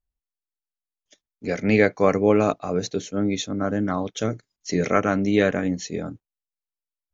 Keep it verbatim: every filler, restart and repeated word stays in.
Gernikako Arbola abestu zuen gizonaren ahotsak zirrar handia eragin zion.